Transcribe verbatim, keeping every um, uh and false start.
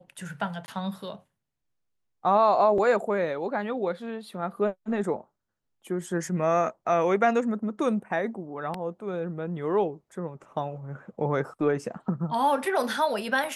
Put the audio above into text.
就是拌个汤喝。哦哦，我也会，我感觉我是喜欢喝那种，就是什么呃，我一般都什么什么炖排骨，然后炖什么牛肉这种汤，我会我会喝一下。哦，这种汤我一般